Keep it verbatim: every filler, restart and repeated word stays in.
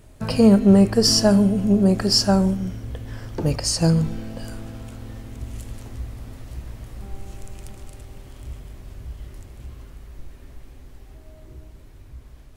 I can't make a sound, make a sound, make a sound.